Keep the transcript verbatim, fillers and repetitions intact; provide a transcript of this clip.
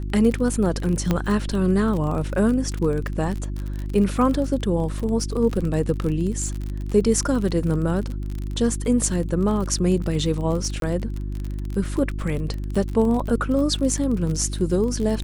and it was not until after an hour of earnest work that, in front of the door forced open by the police, they discovered in the mud, just inside the marks made by Gevrol's tread, a footprint that bore a close resemblance to those left